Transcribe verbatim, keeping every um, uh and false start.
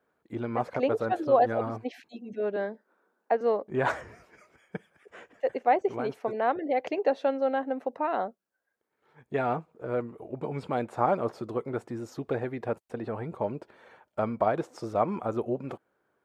Elon Das Musk hat bei klingt seinen schon so, Firmen, als ob es ja, nicht fliegen würde. Also, ja, ich weiß du ich nicht, meinst, vom Namen her klingt das schon so nach einem Fauxpas. ja, ähm, um, um es mal in Zahlen auszudrücken, dass dieses Super Heavy tatsächlich auch hinkommt, ähm, beides zusammen, also obendrauf